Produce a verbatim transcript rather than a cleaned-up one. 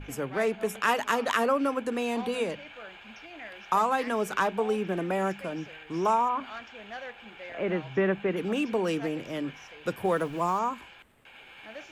He's a rapist. I, I, I don't know what the man did. All I know is I believe in American law. It has benefited me believing in the court of law.